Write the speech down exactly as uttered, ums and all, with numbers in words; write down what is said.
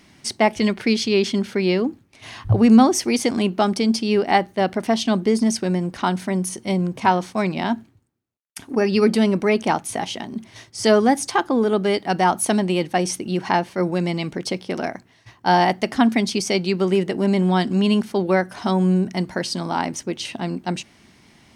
Respect and appreciation for you. We most recently bumped into you at the Professional Businesswomen Conference in California, where you were doing a breakout session. So let's talk a little bit about some of the advice that you have for women in particular. Uh, at the conference, you said you believe that women want meaningful work, home, and personal lives, which I'm, I'm sure